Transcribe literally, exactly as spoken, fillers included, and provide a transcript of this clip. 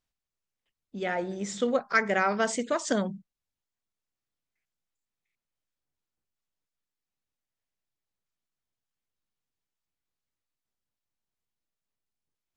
E aí isso agrava a situação.